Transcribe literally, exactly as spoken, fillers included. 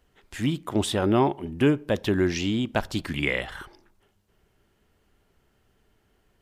puis concernant deux pathologies particulières.